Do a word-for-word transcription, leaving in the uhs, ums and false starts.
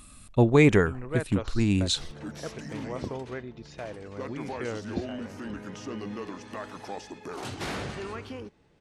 A waiter, if you please. Everything was already decided when we were decided. The only thing that can send the Nethers back across the barrel.